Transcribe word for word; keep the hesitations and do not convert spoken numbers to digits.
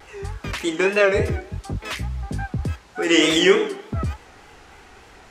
പിന്നെന്താണ് ഒരു എലിയും